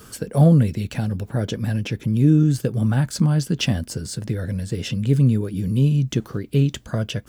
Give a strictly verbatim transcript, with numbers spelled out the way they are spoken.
that only the accountable project manager can use that will maximize the chances of the organization giving you what you need to create project